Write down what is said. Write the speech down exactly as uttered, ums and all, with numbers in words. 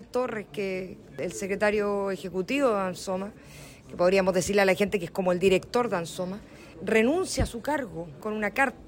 Torres, que es el secretario ejecutivo de Ansoma, que podríamos decirle a la gente que es como el director de Ansoma, renuncia a su cargo con una carta